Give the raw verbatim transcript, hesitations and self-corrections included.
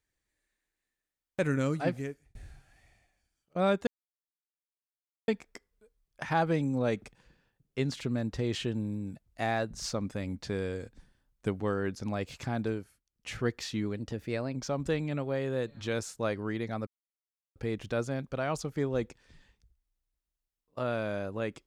I don't know. You I've, get. Well, I think, I think having like instrumentation adds something to the words and like kind of tricks you into feeling something in a way that yeah. just like reading on the page doesn't. But I also feel like, uh, like